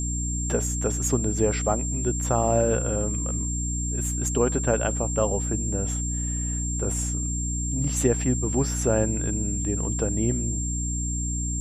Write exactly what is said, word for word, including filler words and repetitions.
das, das ist so eine sehr schwankende Zahl. Ähm, es, es deutet halt einfach darauf hin, dass, dass nicht sehr viel Bewusstsein in den Unternehmen